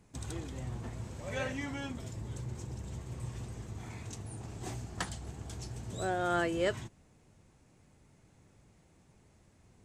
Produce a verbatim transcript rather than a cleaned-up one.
I got a human. Uh, yep.